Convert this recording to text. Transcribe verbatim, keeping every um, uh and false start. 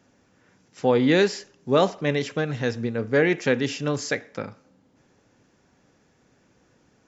For years wealth management has been a very traditional sector